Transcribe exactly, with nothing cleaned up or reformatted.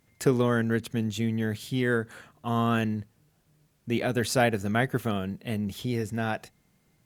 to Loren Richmond Junior here on the other side of the microphone, and he has not